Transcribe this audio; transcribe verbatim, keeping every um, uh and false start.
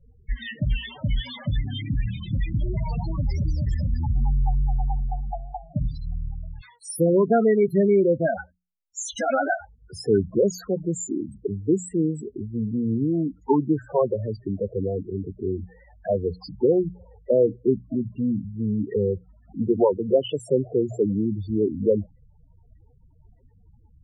そのために手に入れた力だ。So guess what this is? This is the new audio file that has been recommended in the game as of today, and it would be the uh, the well the gacha sentence that you would hear when